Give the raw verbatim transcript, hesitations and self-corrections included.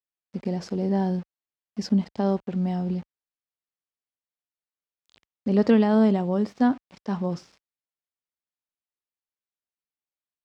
de que la soledad es un estado permeable. Del otro lado de la bolsa estás vos.